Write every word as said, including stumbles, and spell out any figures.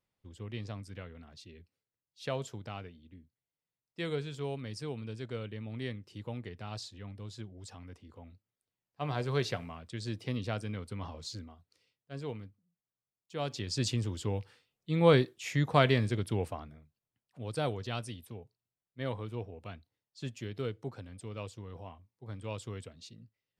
比如说链上资料有哪些，消除大家的疑虑。第二个是说，每次我们的这个联盟链提供给大家使用都是无偿的提供，他们还是会想嘛，就是天底下真的有这么好事吗？但是我们就要解释清楚说，因为区块链的这个做法呢，我在我家自己做，没有合作伙伴，是绝对不可能做到数位化，不可能做到数位转型。